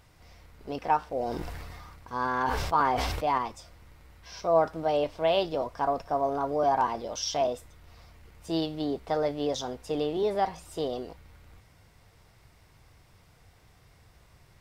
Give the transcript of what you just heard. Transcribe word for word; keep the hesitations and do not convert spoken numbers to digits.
Микрофон. пять, пять. Shortwave Radio, коротковолновое радио. шесть. ти ви, television, телевизор. семь.